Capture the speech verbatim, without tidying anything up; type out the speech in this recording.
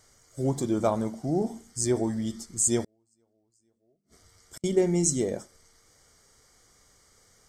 Route de Warnecourt, zéro huit, zéro zéro zéro Prix-lez-Mézières